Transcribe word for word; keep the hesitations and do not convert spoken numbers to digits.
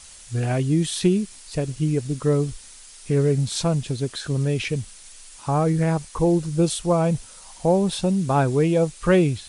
"There you see," said he of the Grove, hearing Sancho's exclamation, "how you have called this wine wholesome by way of praise.